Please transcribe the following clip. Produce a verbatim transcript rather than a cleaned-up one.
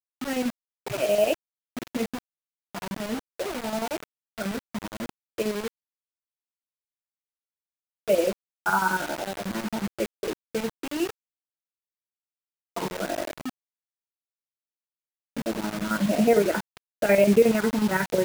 hai trẻ thì không phải không phải để here we go. Sorry, I'm doing everything backwards.